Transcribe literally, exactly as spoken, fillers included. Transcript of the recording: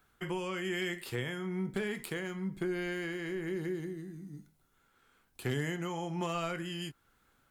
Voy kempe kempe che non mari